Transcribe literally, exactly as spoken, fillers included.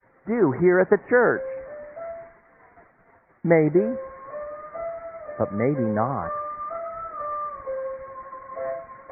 do here at the church? Maybe, but maybe not.